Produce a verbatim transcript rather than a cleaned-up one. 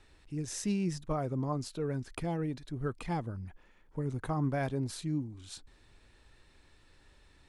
He is seized by the monster and carried to her cavern, where the combat ensues.